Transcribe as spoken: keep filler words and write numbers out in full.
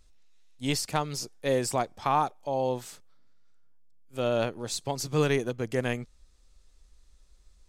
yes, comes as like part of the responsibility at the beginning.